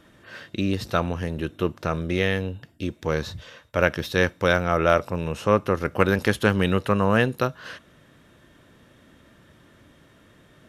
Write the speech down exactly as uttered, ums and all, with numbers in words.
y estamos en YouTube también, y pues para que ustedes puedan hablar con nosotros. Recuerden que esto es Minuto noventa.